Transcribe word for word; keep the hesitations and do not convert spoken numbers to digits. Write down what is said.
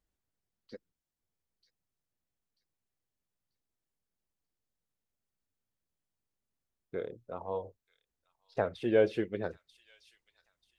对，然后想去就去，不想